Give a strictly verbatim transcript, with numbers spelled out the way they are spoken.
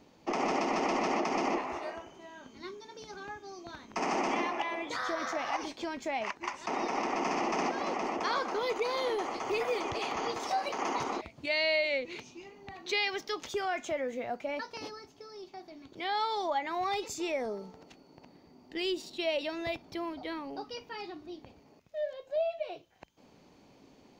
And I'm gonna be the horrible one. Yeah, but I'm just killing Trey. I'm just killing Trey. Oh, good, yeah. Yay! Jay, let's still kill our cheddar Jay, okay? Okay, let's kill each other next. No, I don't want you. Please, Jay, don't let, don't, don't. Okay, fine, I'm leaving. I'm leaving.